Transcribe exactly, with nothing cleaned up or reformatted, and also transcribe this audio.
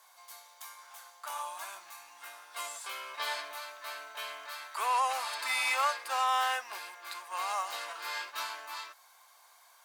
Kauemmas kohti jotain muuttuvaa.